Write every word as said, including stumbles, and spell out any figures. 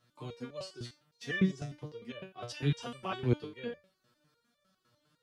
그거 들고 갔을 때 제일 인상 깊었던 게 아 제일 자주 많이 보였던 게